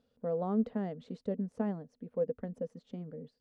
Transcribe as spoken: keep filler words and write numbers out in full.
For a long time she stood in silence before the princess's chambers.